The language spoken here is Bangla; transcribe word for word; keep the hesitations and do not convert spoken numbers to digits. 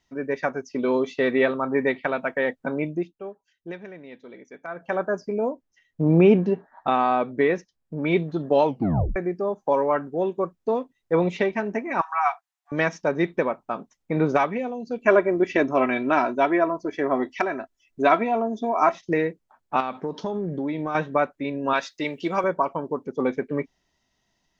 মাদ্রিদের সাথে ছিল, সে রিয়াল মাদ্রিদের খেলাটাকে একটা নির্দিষ্ট লেভেলে নিয়ে চলে গেছে। তার খেলাটা ছিল মিড বেস্ট, মিড বল দিত, ফরওয়ার্ড গোল করত এবং সেইখান থেকে আমরা ম্যাচটা জিততে পারতাম। কিন্তু জাভি আলোনসোর খেলা কিন্তু সে ধরনের না, জাভি আলোনসো সেভাবে খেলে না। জাভি আলোনসো আসলে আহ প্রথম দুই মাস বা তিন মাস টিম কিভাবে পারফর্ম করতে চলেছে তুমি